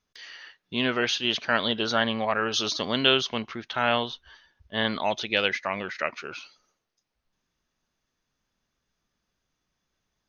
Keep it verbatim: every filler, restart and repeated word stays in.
The university is currently designing water-resistant windows, windproof tiles, and altogether stronger structures.